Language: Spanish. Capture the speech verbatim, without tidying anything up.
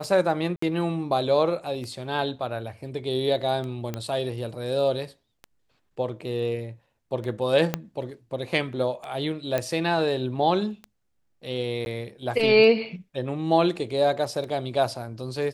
Pasa que también tiene un valor adicional para la gente que vive acá en Buenos Aires y alrededores, porque, porque podés, porque, por ejemplo, hay un- la escena del mall, eh, la filmé Sí, en un mall que queda acá cerca de mi casa. Entonces